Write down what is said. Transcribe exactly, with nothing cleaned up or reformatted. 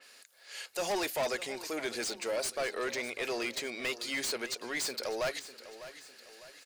The Holy Father concluded his address by urging Italy to make use of its recent elect